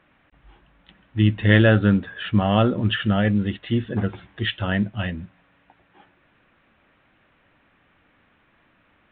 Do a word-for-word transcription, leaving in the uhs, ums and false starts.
Die Täler sind schmal und schneiden sich tief in das Gestein ein.